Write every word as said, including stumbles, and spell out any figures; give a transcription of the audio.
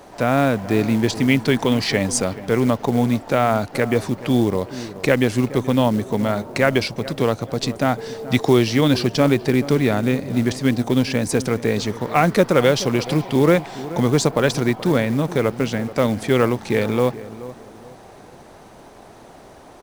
Dell'investimento in conoscenza per una comunità che abbia futuro, che abbia sviluppo economico, ma che abbia soprattutto la capacità di coesione sociale e territoriale, l'investimento in conoscenza è strategico, anche attraverso le strutture come questa palestra di Tuenno che rappresenta un fiore all'occhiello.